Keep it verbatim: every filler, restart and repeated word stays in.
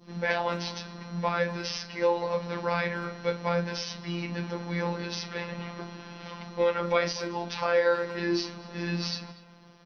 balanced by the skill of the rider, but by the speed that the wheel is spinning. When a bicycle tire is is